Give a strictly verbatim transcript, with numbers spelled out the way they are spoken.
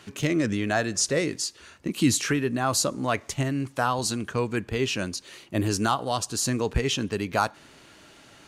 The King of the United States, I think he's treated now something like ten thousand COVID patients and has not lost a single patient that he got.